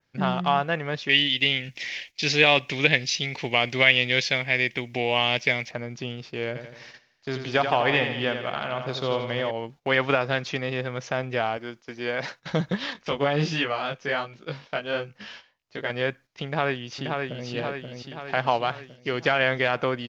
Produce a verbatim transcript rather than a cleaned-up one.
那啊，嗯。那你们学医一定就是要读得很辛苦吧？读完研究生还得读博啊，这样才能进一些就是比较好一点医院吧。然后他说没有，我也不打算去那些什么三甲，就直接走关系吧，这样子。反正就感觉听他的语气，可能也可能也还好吧，有家里人给他兜底。